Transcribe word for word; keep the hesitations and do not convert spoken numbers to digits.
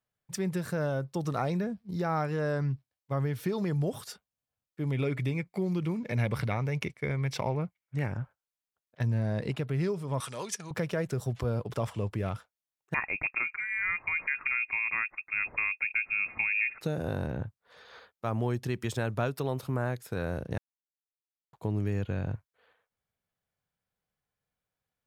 twintig uh, tot een einde. Jaar uh, waar weer veel meer mocht. Veel meer leuke dingen konden doen. En hebben gedaan, denk ik, uh, met z'n allen. Ja. En uh, ik heb er heel veel van genoten. Hoe kijk jij terug op, uh, op het afgelopen jaar? Ja, ik... Uh, een paar mooie tripjes naar het buitenland gemaakt. Uh, ja. We konden weer... Uh...